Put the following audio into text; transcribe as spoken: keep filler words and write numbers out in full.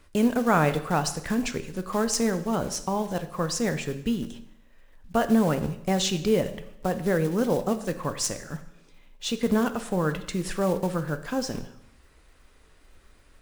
In a ride across the country, the Corsair was all that a Corsair should be. But knowing, as she did, but very little of the Corsair, she could not afford to throw over her cousin,